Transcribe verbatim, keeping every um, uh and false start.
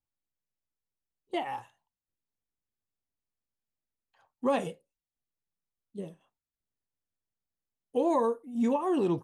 Yeah. Right. Yeah. Or you are a little